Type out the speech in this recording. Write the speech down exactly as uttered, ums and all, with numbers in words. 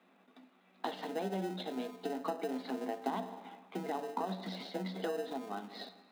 El servei d'allotjament i de còpia de seguretat tindrà un cost de sis-cents euros anuals.